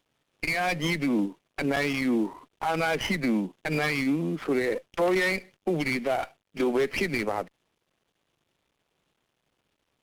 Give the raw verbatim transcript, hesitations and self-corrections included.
အင်အားကြီးသူအနိုင်ယူအာဏာရှိသူအနိုင်ယူဆိုတဲ့တော်ရင်ဥပဒေသလိုပဲဖြစ်နေပါ